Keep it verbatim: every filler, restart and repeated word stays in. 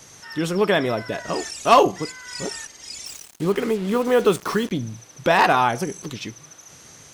You're just looking at me like that. Oh, oh, what? What? You looking at me? You looking at me with those creepy bad eyes. Look at, look at you.